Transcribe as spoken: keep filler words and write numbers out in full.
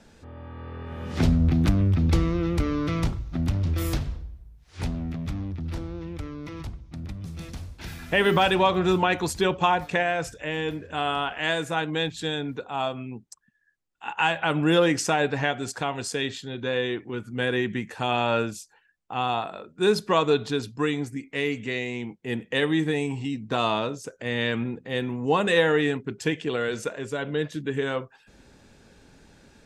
Hey, everybody. Welcome to the Michael Steele Podcast. And uh, as I mentioned, um, I, I'm really excited to have this conversation today with Mehdi because uh, this brother just brings the A game in everything he does. And, and one area in particular, as, as I mentioned to him,